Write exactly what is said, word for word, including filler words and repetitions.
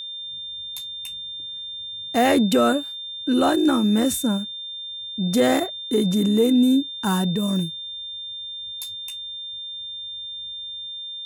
ẹ̀jọ lọ́nà mẹ́sàn-án jẹ́ èjì-lé-ní-àádọ́rin.